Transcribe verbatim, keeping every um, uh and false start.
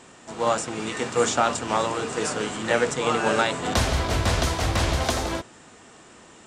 Well, I mean, you can throw shots from all over the place, so you never take anyone lightly.